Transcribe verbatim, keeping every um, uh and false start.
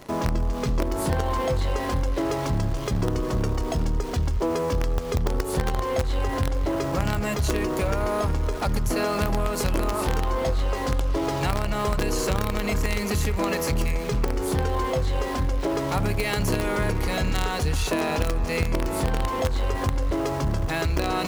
When I met you, girl, I could tell there was a lot. Now I know there's so many things that you wanted to keep. I began to recognize a shadow deep, and I